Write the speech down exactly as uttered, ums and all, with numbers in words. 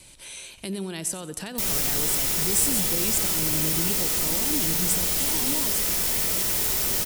And then when I saw the title card, I was like, this is based on the medieval poem? And he's like, yeah, yeah.